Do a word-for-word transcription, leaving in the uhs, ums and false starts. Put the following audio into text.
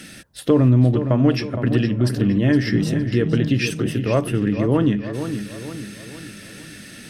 Стороны могут помочь определить быстро меняющуюся геополитическую ситуацию в регионе